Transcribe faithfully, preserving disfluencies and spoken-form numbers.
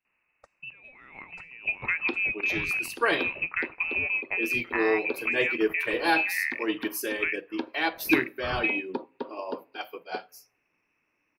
which is the spring, is equal to negative kx, or you could say that the absolute value of f of x